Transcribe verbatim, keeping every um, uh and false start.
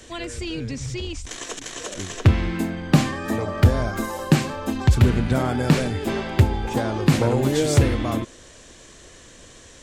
Want to see you deceased. No doubt. To live and die in L A. California. What you say about